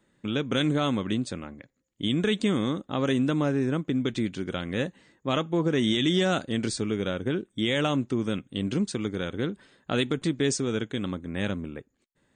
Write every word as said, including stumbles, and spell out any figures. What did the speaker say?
இல்ல பிரன்ஹாம் அப்படின்னு சொன்னாங்க. இன்றைக்கும் அவரை இந்த மாதிரி தான் பின்பற்றிட்டு இருக்கிறாங்க. வரப்போகிற எலியா என்று சொல்லுகிறார்கள், ஏழாம் தூதன் என்றும் சொல்லுகிறார்கள். அதை பற்றி பேசுவதற்கு நமக்கு நேரம் இல்லை.